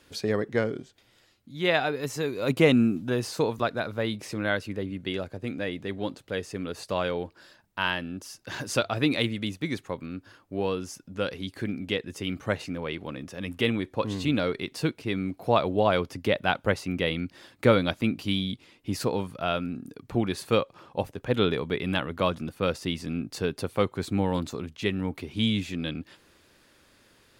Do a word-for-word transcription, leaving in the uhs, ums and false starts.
See how it goes. Yeah, so again, there's sort of like that vague similarity with A V B. Like I think they, they want to play a similar style. And so I think A V B's biggest problem was that he couldn't get the team pressing the way he wanted. And again, with Pochettino, mm. it took him quite a while to get that pressing game going. I think he he sort of um, pulled his foot off the pedal a little bit in that regard in the first season to, to focus more on sort of general cohesion and